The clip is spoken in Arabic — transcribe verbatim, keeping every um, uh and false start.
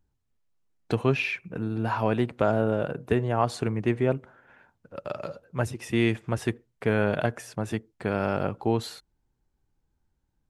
تخش اللي حواليك بقى الدنيا عصر ميديفيال. آه، ماسك سيف، ماسك آه، اكس، ماسك آه، قوس.